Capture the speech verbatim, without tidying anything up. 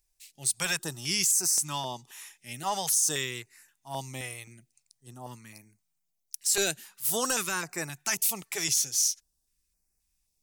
Ons bid dit in Jesus naam en almal sê amen en amen. So wonderwerke in 'n tyd van krisis.